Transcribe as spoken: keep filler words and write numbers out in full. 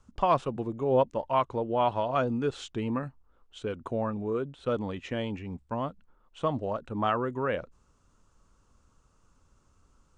possible to go up the Ocklawaha in this steamer," said Cornwood, suddenly changing front, somewhat to my regret.